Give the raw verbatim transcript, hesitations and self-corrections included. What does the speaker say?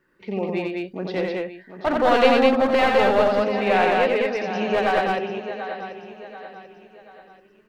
थी मूवी मुझे। और बॉलीवुड में तो यार बहुत मूवी आ रही है, वेब सीरीज आ रही है।